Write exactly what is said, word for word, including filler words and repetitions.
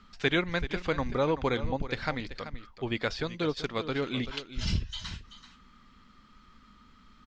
Posteriormente fue nombrado por el monte Hamilton, ubicación del observatorio Lick.